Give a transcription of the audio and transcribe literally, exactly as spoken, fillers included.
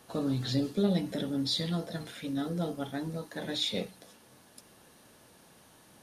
Com a exemple, la intervenció en el tram final del barranc del Carraixet.